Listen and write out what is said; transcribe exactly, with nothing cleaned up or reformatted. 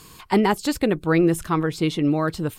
And that's just going to bring this conversation more to the